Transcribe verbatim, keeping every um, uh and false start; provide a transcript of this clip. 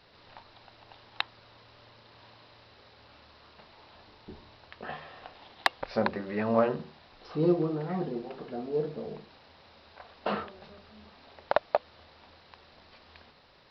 ¿Sentí bien, bueno? Sí, es buena hambre, por la mierda, güey.